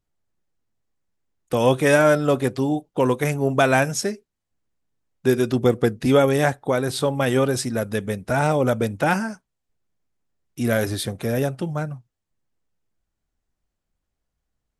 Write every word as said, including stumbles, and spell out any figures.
Todo queda en lo que tú coloques en un balance, desde tu perspectiva veas cuáles son mayores, y las desventajas o las ventajas, y la decisión queda ya en tus manos.